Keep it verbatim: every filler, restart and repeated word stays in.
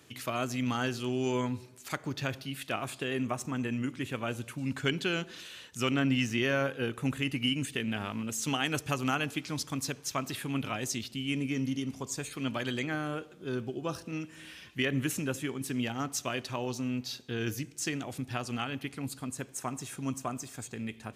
die quasi mal so fakultativ darstellen, was man denn möglicherweise tun könnte, sondern die sehr äh, konkrete Gegenstände haben. Das ist zum einen das Personalentwicklungskonzept zwanzig fünfunddreißig. Diejenigen, die den Prozess schon eine Weile länger äh, beobachten, werden wissen, dass wir uns im Jahr zweitausendsiebzehn auf ein Personalentwicklungskonzept zwanzig fünfundzwanzig verständigt hatten.